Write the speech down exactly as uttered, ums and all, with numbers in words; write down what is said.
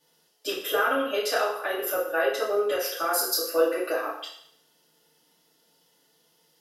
Die Planung hätte auch eine Verbreiterung der Straße zur Folge gehabt.